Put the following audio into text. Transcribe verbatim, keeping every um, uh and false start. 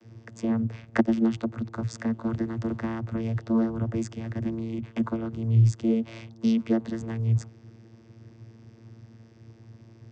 Akcja. Katarzyna Sztop-Rutkowska, koordynatorka projektu Europejskiej Akademii Ekologii Miejskiej i Piotr Znaniec,